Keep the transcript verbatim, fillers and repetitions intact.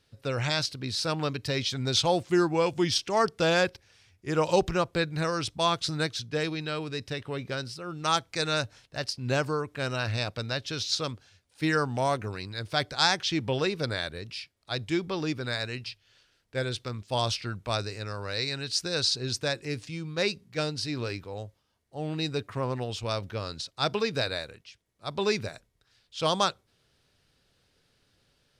There has to be some limitation. This whole fear, well, if we start that, it'll open up Pandora's box, and the next day we know they take away guns. They're not going to, that's never going to happen. That's just some fear-mongering. In fact, I actually believe an adage. I do believe an adage that has been fostered by the N R A, and it's this, is that if you make guns illegal, only the criminals will have guns. I believe that adage. I believe that. So I'm not